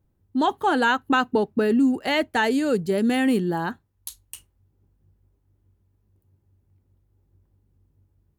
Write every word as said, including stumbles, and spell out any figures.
mọ́kànlá papọ̀ pẹ̀lú ẹẹ́ta yóò jẹ́ mẹ́rìnlá.